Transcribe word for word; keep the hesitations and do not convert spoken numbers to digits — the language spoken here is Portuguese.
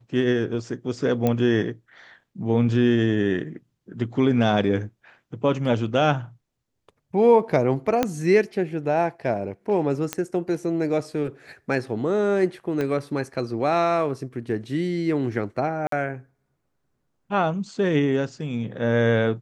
porque eu sei que você é bom de, bom de, de culinária. Você pode me ajudar? Pô, cara, é um prazer te ajudar, cara. Pô, mas vocês estão pensando num negócio mais romântico, um negócio mais casual, assim, pro dia a dia, um jantar? Ah, não sei, assim, é,